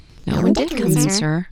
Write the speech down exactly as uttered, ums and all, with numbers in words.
No one did come in, sir.